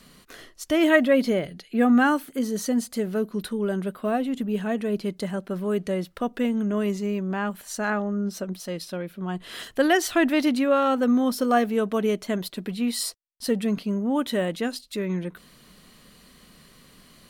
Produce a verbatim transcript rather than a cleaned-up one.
Stay hydrated. Your mouth is a sensitive vocal tool and requires you to be hydrated to help avoid those popping, noisy mouth sounds. I'm so sorry for mine. The less hydrated you are, the more saliva your body attempts to produce. So drinking water just during rec-